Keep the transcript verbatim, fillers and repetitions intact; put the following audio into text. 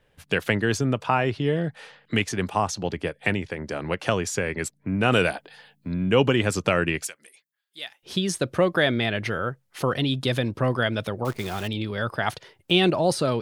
their fingers in the pie here makes it impossible to get anything done. What Kelly's saying is none of that. Nobody has authority except me. Yeah, he's the program manager for any given program that they're working on, any new aircraft. And also,